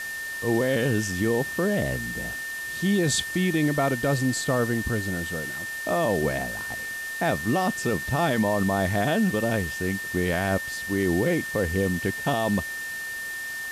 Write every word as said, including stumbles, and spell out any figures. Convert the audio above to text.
Where's your friend? He is feeding about a dozen starving prisoners right now. Oh, well, I have lots of time on my hands, but I think perhaps we wait for him to come.